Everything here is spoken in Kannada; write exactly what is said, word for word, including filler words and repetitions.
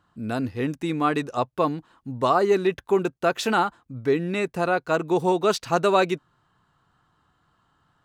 ನನ್ ಹೆಂಡ್ತಿ ಮಾಡಿದ್ ಅಪ್ಪಮ್ ಬಾಯಲ್ಲಿಟ್ಕೊಂಡ್ ತಕ್ಷಣ ಬೆಣ್ಣೆ ಥರ ಕರ್ಗ್ಹೋಗೋಷ್ಟ್ ಹದವಾಗಿತ್.